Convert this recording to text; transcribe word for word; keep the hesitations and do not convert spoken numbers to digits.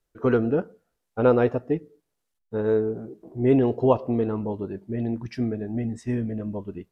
kölömde anan aytat deyt. Menin kuwatym menen boldy deyip, menin güçüm menen, menin sebi menen boldy deyip.